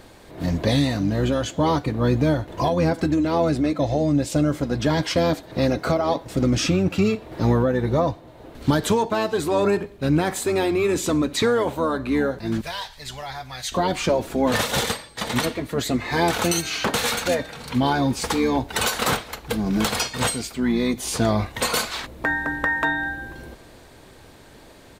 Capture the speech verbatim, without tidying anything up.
And bam, there's our sprocket right there. All we have to do now is make a hole in the center for the jack shaft and a cutout for the machine key, and we're ready to go. My toolpath is loaded. The next thing I need is some material for our gear, and that is what I have my scrap shelf for. I'm looking for some half inch thick mild steel. Oh, this, this is three eighths, so